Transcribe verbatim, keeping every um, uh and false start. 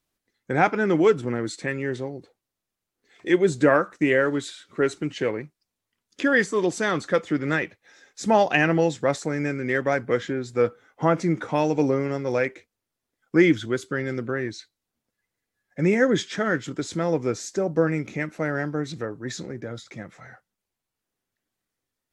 It happened in the woods when I was ten years old. It was dark, the air was crisp and chilly. Curious little sounds cut through the night. Small animals rustling in the nearby bushes, the haunting call of a loon on the lake, leaves whispering in the breeze. And the air was charged with the smell of the still burning campfire embers of a recently doused campfire.